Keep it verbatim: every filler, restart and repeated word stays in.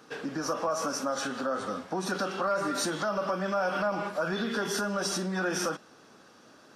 и безопасность наших граждан. Пусть этот праздник всегда напоминает нам о великой ценности мира и согласия.